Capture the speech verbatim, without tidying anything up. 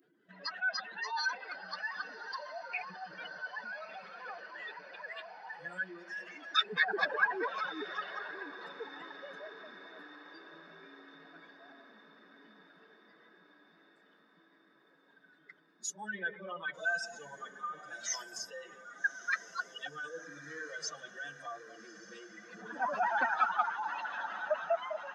This morning I put on my glasses over my contacts by mistake. And when I looked in the mirror, I saw my grandfather when he was a baby.